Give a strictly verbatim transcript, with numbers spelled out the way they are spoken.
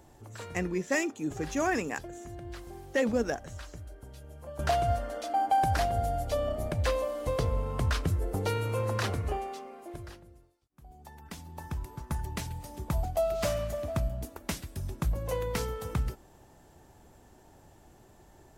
And we thank you for joining us. Stay with us.